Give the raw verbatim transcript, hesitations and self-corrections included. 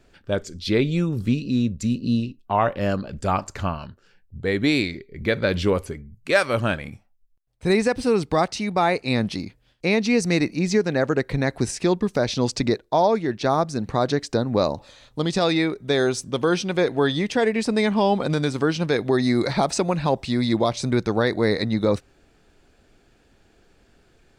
That's J U V E D E R M dot com. Baby, get that jaw together, honey. Today's episode is brought to you by Angie. Angie has made it easier than ever to connect with skilled professionals to get all your jobs and projects done well. Let me tell you, there's the version of it where you try to do something at home, and then there's a version of it where you have someone help you, you watch them do it the right way, and you go,